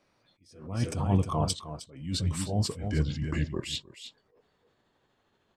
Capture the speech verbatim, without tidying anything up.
He survived the Holocaust by using false identity papers.